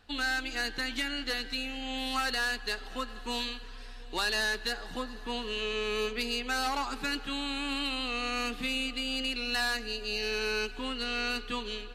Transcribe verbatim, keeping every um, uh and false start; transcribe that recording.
مئة جلدة ولا تأخذكم ولا تأخذكم بهما رأفة في دين الله إن كنتم